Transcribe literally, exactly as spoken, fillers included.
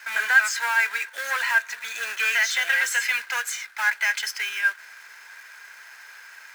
And that's why we all have to be engaged. De aceea trebuie să fim toți parte a acestui